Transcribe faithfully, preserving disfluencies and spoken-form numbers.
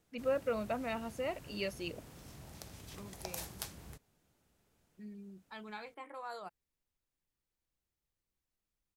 tipo de preguntas me vas a hacer y yo sigo. Ok. Mm, ¿Alguna vez te has robado algo?